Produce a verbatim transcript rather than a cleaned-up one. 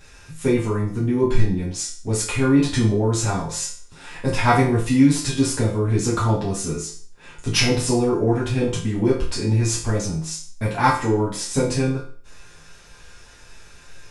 favoring the new opinions, was carried to More's house, and having refused to discover his accomplices, the Chancellor ordered him to be whipped in his presence, and afterwards sent him